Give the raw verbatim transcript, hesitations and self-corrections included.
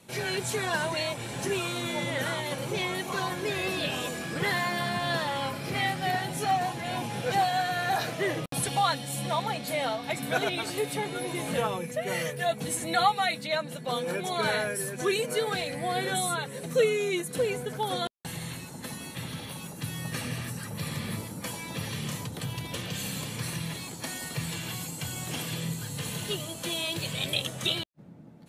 그초의 dream for me. Stefan, this is not my jam. I really need you to turn the music down. No, it's good. No, this is not my jam, Stefan. Come on. What are you doing? Why not? Please, please, Stefan.